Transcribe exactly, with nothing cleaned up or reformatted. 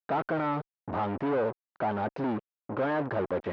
कांकणां भांगतियो कानांतली गळ्यांत घालपाचें।